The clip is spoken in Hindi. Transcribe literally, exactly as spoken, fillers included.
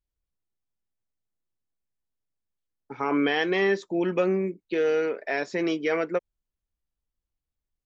हाँ, मैंने स्कूल बंक ऐसे नहीं किया, मतलब